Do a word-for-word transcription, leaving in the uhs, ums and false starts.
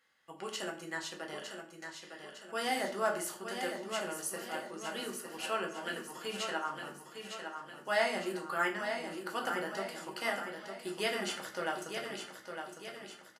תרבות של המדינה שבדרך. הוא היה ידוע בזכות התרגום שלו לספר הכוזרי ופירושו למורה נבוכים של הרמב"ם. הוא היה יליד אוקראינה, ובעקבות עבודתו כחוקר, היגר עם משפחתו לארצות הברית.